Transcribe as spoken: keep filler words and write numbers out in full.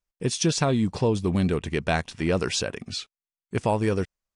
It's just how you close the window to get back to the other settings. If all the other